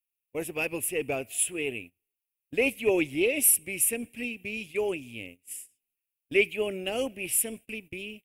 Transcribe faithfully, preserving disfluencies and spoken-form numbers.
What does the Bible say about swearing? Let your yes be simply be your yes. Let your no be simply be